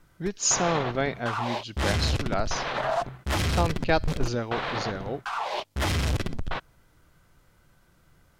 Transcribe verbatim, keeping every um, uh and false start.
huit cent vingt avenue du Père Soulas, trente-quatre zéro zéro.